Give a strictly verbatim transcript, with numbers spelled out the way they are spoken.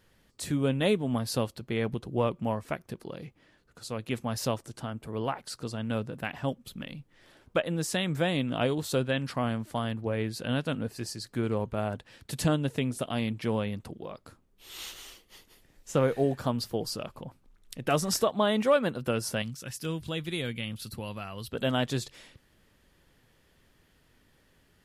to enable myself to be able to work more effectively, because I give myself the time to relax because I know that that helps me. But in the same vein, I also then try and find ways, and I don't know if this is good or bad, to turn the things that I enjoy into work. So it all comes full circle. It doesn't stop my enjoyment of those things. I still play video games for twelve hours, but then I just